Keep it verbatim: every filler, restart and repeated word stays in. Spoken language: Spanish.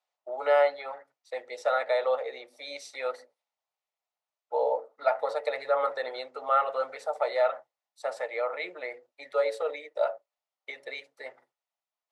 un año, se empiezan a caer los edificios, o las cosas que necesitan mantenimiento humano, todo empieza a fallar. O sea, sería horrible. Y tú ahí solita, qué triste.